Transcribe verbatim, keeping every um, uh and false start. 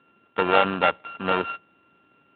the one that knows